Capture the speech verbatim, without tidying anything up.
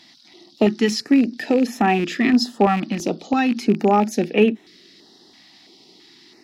A discrete cosine transform is applied to blocks of eight